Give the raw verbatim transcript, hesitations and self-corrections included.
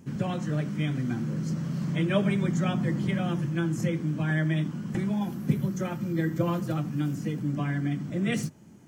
Dogs are like family members. And nobody would drop their kid off in an unsafe environment. We want people dropping their dogs off in an unsafe environment. And this